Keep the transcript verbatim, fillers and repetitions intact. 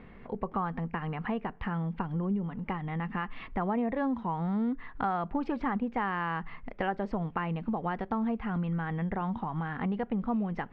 อุปกรณ์ต่างๆเนี่ยให้กับทางฝั่งนู้นอยู่เหมือนกันนะคะแต่ว่าในเรื่องของเอ่อผู้เชี่ยวชาญที่จะเราจะส่งไปเนี่ยเขาบอกว่าจะต้องให้ทางเมียนมานั้นร้องขอมาอันนี้ก็เป็นข้อมูลจาก